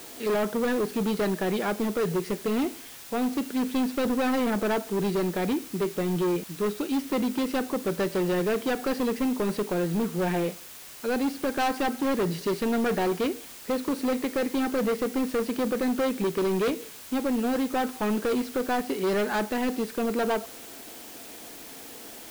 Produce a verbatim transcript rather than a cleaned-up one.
Allot हुआ है उसकी भी जानकारी आप यहाँ पर देख सकते हैं। कौन से प्रीफ्रेंस पर हुआ है यहाँ पर आप पूरी जानकारी देख पाएंगे। दोस्तों इस तरीके से आपको पता चल जाएगा कि आपका सिलेक्शन कौन से कॉलेज में हुआ है। अगर इस प्रकार से आप जो है रजिस्ट्रेशन नंबर डाल के फिर इसको सिलेक्ट करके यहाँ पर देख सकते हैं सर्च के बटन पर क्लिक करेंगे, यहाँ पर नो रिकॉर्ड फाउंड का इस प्रकार से एरर आता है, तो इसका मतलब आप